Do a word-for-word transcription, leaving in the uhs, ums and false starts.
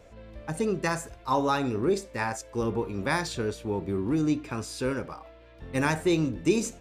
I think that's outlying risk that global investors will be really concerned about. And I think this